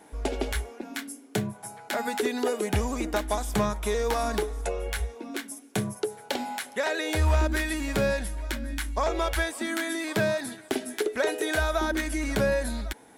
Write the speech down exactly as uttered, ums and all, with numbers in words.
Everything where we do it a pass my K one. Girl, in you I believe in. All my pain she relieving. Plenty love I be giving.